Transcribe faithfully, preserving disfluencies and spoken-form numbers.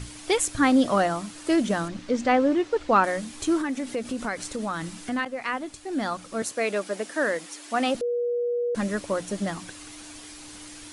This piney oil, Thujone, is diluted with water two hundred fifty parts to one and either added to the milk or sprayed over the curds, one eighth one hundred quarts of milk.